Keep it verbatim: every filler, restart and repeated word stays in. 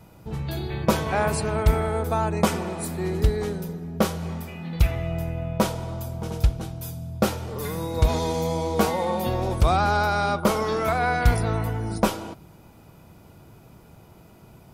as her body grows still. Oh, five horizons